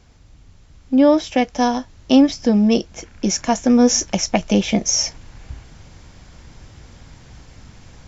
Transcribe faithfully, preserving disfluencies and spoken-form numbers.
Neostrata aims to meet its customers' expectations